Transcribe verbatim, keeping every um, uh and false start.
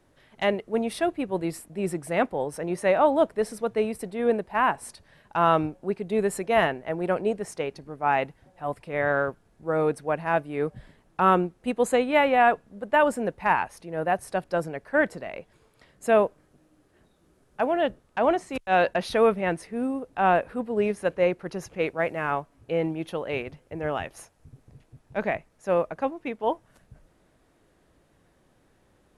And when you show people these, these examples and you say, oh, look, this is what they used to do in the past. Um, we could do this again, and we don't need the state to provide health care, roads, what have you. Um, people say, yeah, yeah, but that was in the past. You know, that stuff doesn't occur today. So I want to I want to see a, a show of hands who, uh, who believes that they participate right now in mutual aid in their lives. OK, so a couple people.